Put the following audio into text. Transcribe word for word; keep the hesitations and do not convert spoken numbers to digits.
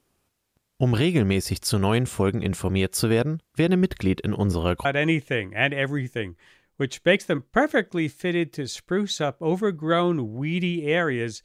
Um regelmäßig zu neuen Folgen informiert zu werden, werde Mitglied in unserer Gruppe. Anything and everything, which makes them perfectly fitted to spruce up overgrown, weedy areas